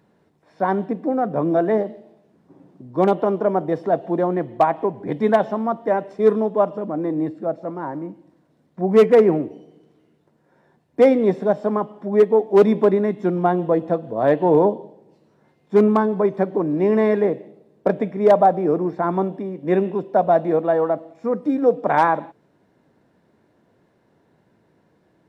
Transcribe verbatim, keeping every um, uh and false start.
शान्तिपूर्ण ढंगले गणतन्त्रमा देशलाई पुर्याउने बाटो भेटिलासम्म त्यहाँ छिर्नुपर्छ भन्ने निष्कर्षमा हामी पुगेकै हौं। त्यही निष्कर्षमा पुगेको वरिपरि नै चुनबाङ बैठक भएको हो। चुनबाङ बैठकको निर्णयले प्रतिक्रियावादीहरू, सामन्ती निरङ्कुशतावादीहरूलाई एउटा चोटिलो प्रहार